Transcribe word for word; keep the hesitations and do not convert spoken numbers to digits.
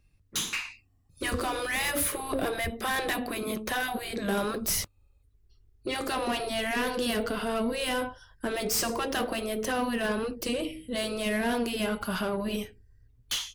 Nyoka mrefu amepanda kwenye tawi la mti. Nyoka mwenye rangi ya kahawia amejisokota kwenye tawi la mti lenye rangi ya kahawia.